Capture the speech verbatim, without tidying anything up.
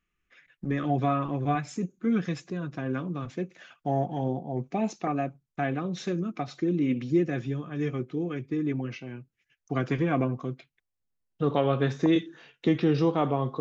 Mais on va on va assez peu rester en Thaïlande, en fait. On on on passe par la Thaïlande seulement parce que les billets d'avion aller-retour étaient les moins chers pour atterrir à Bangkok. Donc on va rester quelques jours à Bangkok.